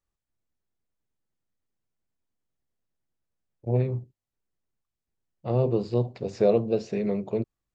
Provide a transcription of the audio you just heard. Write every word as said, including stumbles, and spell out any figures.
ايوه. اه بالظبط، بس يا رب بس ايه ما نكون